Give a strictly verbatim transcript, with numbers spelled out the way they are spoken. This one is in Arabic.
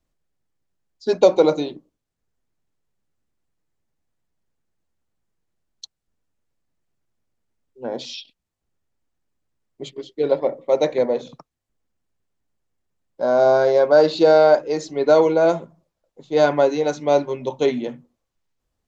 ستة وثلاثين. ماشي. مش مشكلة، ف- فاتك يا باشا. آه يا باشا، اسم دولة فيها مدينة اسمها البندقية.